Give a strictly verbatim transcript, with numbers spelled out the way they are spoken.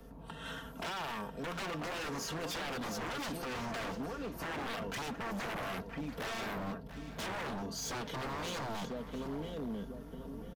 Uh, we're going to go ahead and switch out of this winning thing, though, for people that are people, uh, Second Amendment. Second Amendment.